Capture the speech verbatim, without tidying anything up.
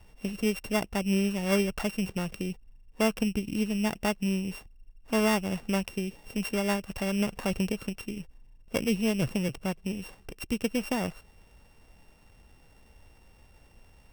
If it is not bad news, I owe your presence, Marquis. Where can be even that bad news? Or rather, Marquis, since you allow that I am not quite indifferent to you, let me hear nothing of bad news, but speak of yourself.